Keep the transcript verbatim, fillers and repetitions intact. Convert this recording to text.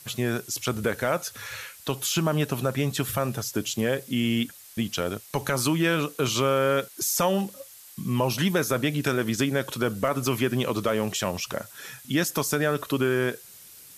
właśnie sprzed dekad, to trzyma mnie to w napięciu fantastycznie i Reacher pokazuje, że są możliwe zabiegi telewizyjne, które bardzo wiernie oddają książkę. Jest to serial, który